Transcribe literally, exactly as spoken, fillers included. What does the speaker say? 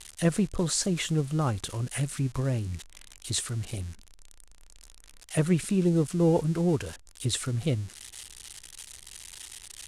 Every pulsation of light on every brain is from him. Every feeling of law and order is from him.